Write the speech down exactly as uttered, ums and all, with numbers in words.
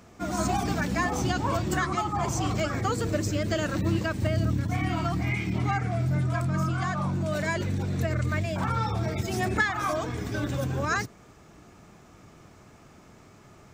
Siendo vacancia contra el presi entonces presidente de la República, Pedro Castillo, por incapacidad moral permanente. Sin embargo,